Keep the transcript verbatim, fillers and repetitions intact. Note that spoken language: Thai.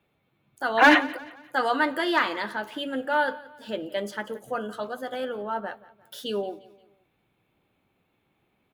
แต่ว่า ฮะ? มันก็ แต่ว่ามันก็ใหญ่นะคะพี่ มันก็เห็นกันชัดทุกคน เขาก็จะได้รู้ว่าแบบคิว